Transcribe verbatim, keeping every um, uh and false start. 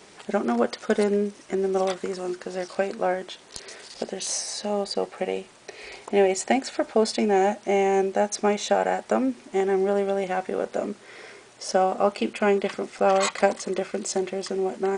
I don't know what to put in in the middle of these ones because they're quite large, but they're so, so pretty. Anyways, thanks for posting that, and that's my shot at them, and I'm really, really happy with them. So I'll keep trying different flower cuts and different centers and whatnot.